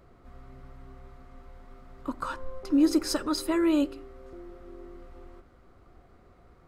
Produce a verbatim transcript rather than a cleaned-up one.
Oh Gott, the music's so atmospheric.